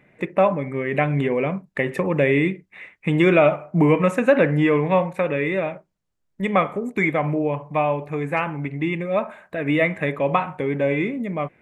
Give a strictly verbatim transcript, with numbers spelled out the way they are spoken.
TikTok mọi người đăng nhiều lắm. Cái chỗ đấy hình như là bướm nó sẽ rất là nhiều đúng không? Sau đấy à, nhưng mà cũng tùy vào mùa, vào thời gian mà mình đi nữa. Tại vì anh thấy có bạn tới đấy nhưng mà